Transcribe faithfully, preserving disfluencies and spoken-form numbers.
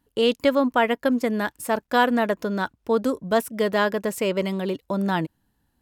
ഏറ്റവും പഴക്കം ചെന്ന സർക്കാർ നടത്തുന്ന പൊതു ബസ് ഗതാഗത സേവനങ്ങളിൽ ഒന്നാണ്